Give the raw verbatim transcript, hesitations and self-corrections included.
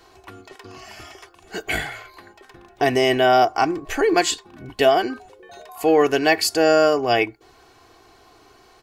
And then uh, I'm pretty much done for the next, uh, like,